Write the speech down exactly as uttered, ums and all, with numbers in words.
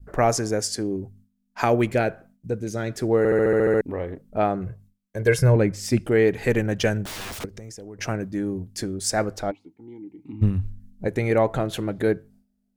process as to how we got the design to where right um and there's no like secret hidden agenda or things that we're trying to do to sabotage the community. Mm-hmm. I think it all comes from a good